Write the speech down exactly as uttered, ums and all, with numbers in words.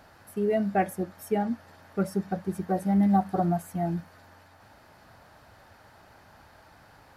reciben percepción por su participación en la formación.